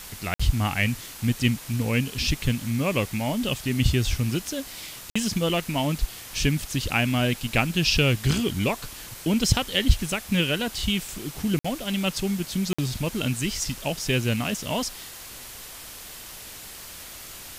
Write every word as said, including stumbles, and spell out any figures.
gleich mal ein mit dem neuen schicken Murloc Mount, auf dem ich hier schon sitze. Dieses Murloc Mount schimpft sich einmal gigantischer Grrlock und es hat ehrlich gesagt eine relativ coole Mount-Animation, beziehungsweise das Model an sich sieht auch sehr, sehr nice aus.